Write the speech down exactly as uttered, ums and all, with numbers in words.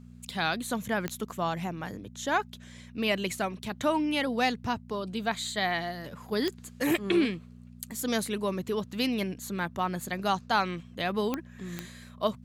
hög som för övrigt står kvar hemma i mitt kök med liksom kartonger och wellpapp och diverse skit mm. som jag skulle gå med till återvinningen som är på andra sidan gatan där jag bor. Mm. Och